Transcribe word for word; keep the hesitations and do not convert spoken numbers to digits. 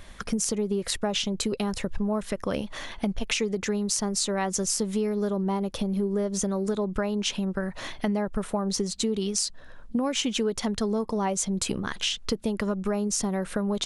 Consider the expression too anthropomorphically, and picture the dream censor as a severe little mannequin who lives in a little brain chamber and there performs his duties. Nor should you attempt to localize him too much, to think of a brain center from which